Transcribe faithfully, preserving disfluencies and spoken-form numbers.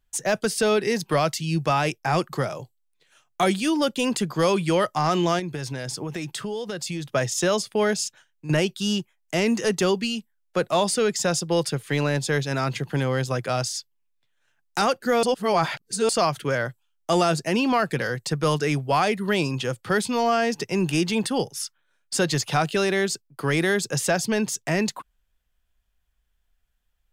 This episode is brought to you by Outgrow. Are you looking to grow your online business with a tool that's used by Salesforce, Nike, and Adobe, but also accessible to freelancers and entrepreneurs like us? Outgrow's software allows any marketer to build a wide range of personalized, engaging tools, such as calculators, graders, assessments, and